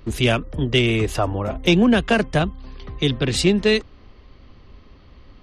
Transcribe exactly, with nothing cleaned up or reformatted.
de Zamora. En una carta, el presidente